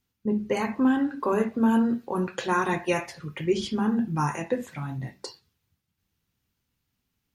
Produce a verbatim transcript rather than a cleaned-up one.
Mit Bergmann, Goldmann und Clara Gertrud Wichmann war er befreundet.